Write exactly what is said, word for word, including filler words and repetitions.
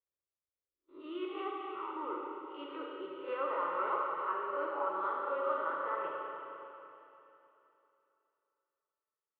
ই এতিয়া কিশোৰ, কিন্তু এতিয়াও ডাঙৰক ভালকৈ সন্মান কৰিব নাজানে।